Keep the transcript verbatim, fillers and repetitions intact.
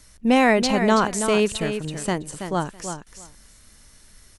Marriage had not saved her from the sense of flux.